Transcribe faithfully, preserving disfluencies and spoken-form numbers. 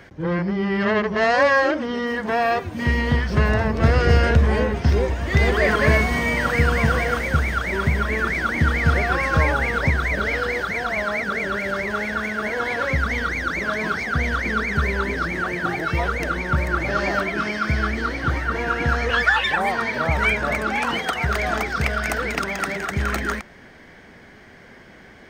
Veni or veni baptizo